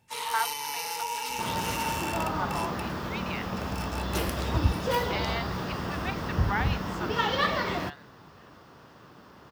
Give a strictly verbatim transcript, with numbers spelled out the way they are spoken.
have to make substitutions on all the ingredients. And if we make the right substitution,